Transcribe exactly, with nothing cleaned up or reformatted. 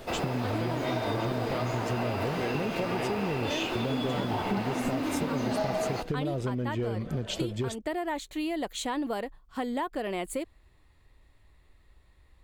आणि आता तर ती आंतरराष्ट्रीय लक्ष्यांवर हल्ला करण्याचे